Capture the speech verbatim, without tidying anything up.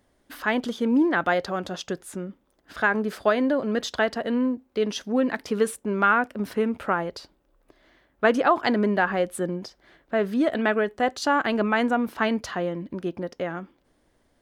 feindliche Minenarbeiter unterstützen? Fragen die Freunde und MitstreiterInnen den schwulen Aktivisten Mark im Film Pride. Weil die auch eine Minderheit sind, weil wir in Margaret Thatcher einen gemeinsamen Feind teilen, entgegnet er.